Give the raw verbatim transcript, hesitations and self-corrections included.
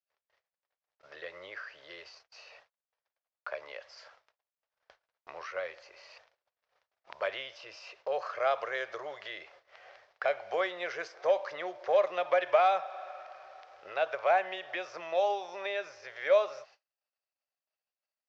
Для них есть конец. Мужайтесь, боритесь, о храбрые други, как бой не жесток, не упорна борьба, над вами безмолвные звезды.